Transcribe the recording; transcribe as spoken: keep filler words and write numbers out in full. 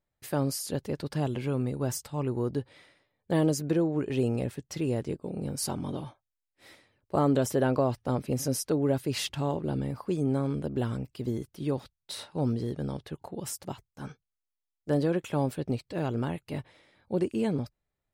fönstret i ett hotellrum i West Hollywood när hennes bror ringer för tredje gången samma dag. På andra sidan gatan finns en stor affischtavla med en skinande blank vit yacht omgiven av turkost vatten. Den gör reklam för ett nytt ölmärke och det är något